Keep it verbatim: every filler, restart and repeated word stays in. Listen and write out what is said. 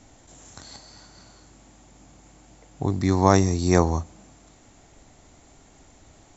убивая еву